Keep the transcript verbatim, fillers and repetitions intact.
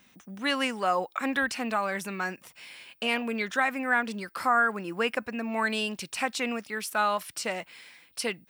really low, under ten dollars a month. And when you're driving around in your car, when you wake up in the morning, to touch in with yourself, to to